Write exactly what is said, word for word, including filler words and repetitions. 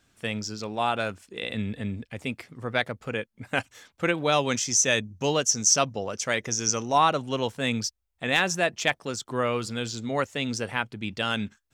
things. There's a lot of, and and I think Rebecca put it put it well when she said bullets and sub bullets, right? Because there's a lot of little things, and as that checklist grows, and there's more things that have to be done,